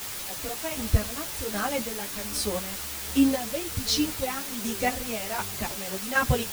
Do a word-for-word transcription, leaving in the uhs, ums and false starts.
al trofeo internazionale della canzone. In venticinque anni di carriera, Carmelo di Napoli